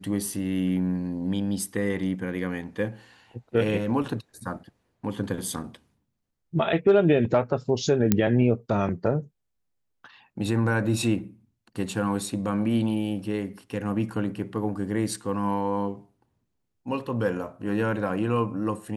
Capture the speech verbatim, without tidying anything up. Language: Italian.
questi mm, mi- misteri praticamente. Ok. È molto interessante, molto interessante. Ma è quella ambientata forse negli anni ottanta? Mi sembra di sì, che c'erano questi bambini che, che erano piccoli che poi comunque crescono. Molto bella, vi dico la verità, io l'ho l'ho finita